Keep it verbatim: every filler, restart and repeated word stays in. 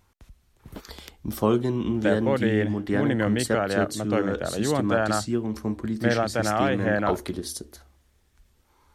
Im Folgenden werden die modernen Konzepte zur Systematisierung von politischen Systemen aufgelistet.